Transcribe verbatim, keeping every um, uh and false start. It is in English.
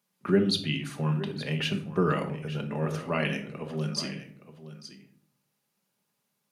Grimsby formed an ancient borough in the North Riding of Lindsey.